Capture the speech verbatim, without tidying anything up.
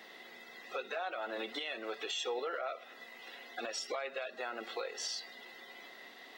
Put that on, and again with the shoulder up, and I slide that down in place.